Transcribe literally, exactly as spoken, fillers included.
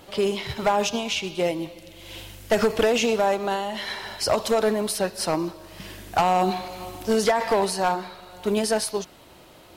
Taký vážnejší deň, tak ho prežívajme s otvoreným srdcom a s vďakou za tú nezaslúženú